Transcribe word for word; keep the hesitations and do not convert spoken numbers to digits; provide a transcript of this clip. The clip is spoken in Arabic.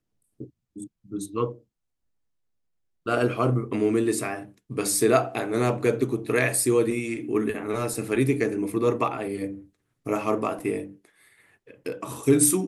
بالظبط. لا الحوار بيبقى ممل ساعات، بس لا يعني انا بجد كنت رايح سيوه دي قول- يعني انا سفريتي كانت المفروض اربع ايام، رايح اربع ايام خلصوا.